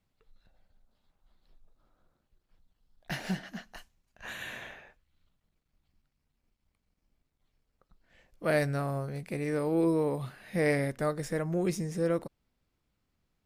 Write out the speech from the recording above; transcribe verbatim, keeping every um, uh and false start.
Bueno, mi querido Hugo, eh, tengo que ser muy sincero